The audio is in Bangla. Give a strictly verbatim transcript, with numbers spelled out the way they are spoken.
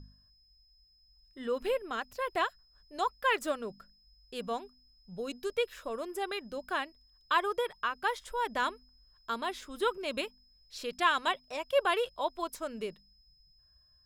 লোভের মাত্রাটা ন্যক্কারজনক এবং বৈদ্যুতিক সরঞ্জামের দোকান আর ওদের আকাশছোঁয়া দাম আমার সুযোগ নেবে সেটা আমার একেবারেই অপছন্দের।